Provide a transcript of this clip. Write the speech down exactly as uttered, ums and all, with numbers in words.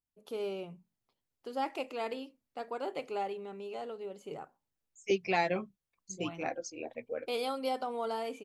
Que tú sabes que Clary, ¿te acuerdas de Clary, mi amiga de la universidad? Sí, claro, sí, Bueno, claro, sí la recuerdo. ella un día tomó la decisión